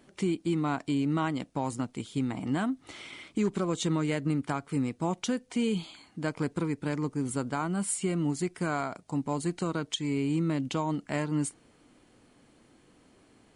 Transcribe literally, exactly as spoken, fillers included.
Ti ima i manje poznatih imena i upravo ćemo jednim takvim i početi. Dakle, prvi predlog za danas je muzika kompozitora čije je ime John Ernest